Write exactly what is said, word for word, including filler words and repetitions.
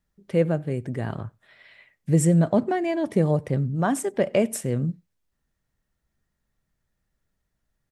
טבע ואתגר. וזה מאוד מעניין אותי, רותם, מה זה בעצם